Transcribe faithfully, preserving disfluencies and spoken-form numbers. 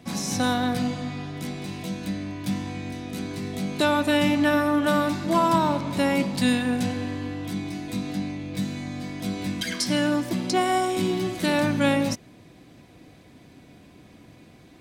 The sun, though they know not what they do, till the day